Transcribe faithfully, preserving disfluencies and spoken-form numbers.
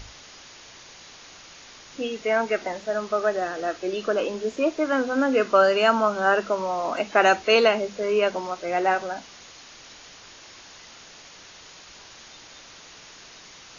Sí, tengo que pensar un poco la, la película. Inclusive estoy pensando que podríamos dar como escarapelas este día, como regalarla.